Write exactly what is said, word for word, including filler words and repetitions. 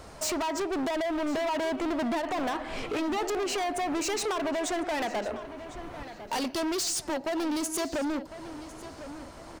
शिवाजी विद्यालय मुंडेवाडी येथील विद्यार्थ्यांना इंग्रजी विषयाचे विशेष मार्गदर्शन करण्यात आले। अल्केमिस्ट स्पोकन इंग्लिशचे प्रमुख